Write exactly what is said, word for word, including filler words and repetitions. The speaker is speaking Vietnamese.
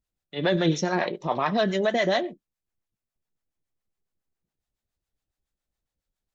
thì bên mình sẽ lại thoải mái hơn những vấn đề đấy.